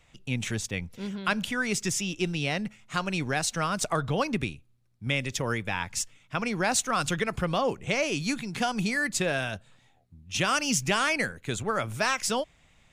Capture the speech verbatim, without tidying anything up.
Interesting. Mm-hmm. I'm curious to see in the end how many restaurants are going to be mandatory vax. How many restaurants are going to promote, hey, you can come here to Johnny's Diner because we're a vax only.